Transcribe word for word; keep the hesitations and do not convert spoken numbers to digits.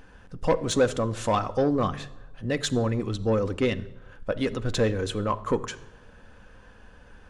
The pot was left on fire all night, and next morning it was boiled again, but yet the potatoes were not cooked.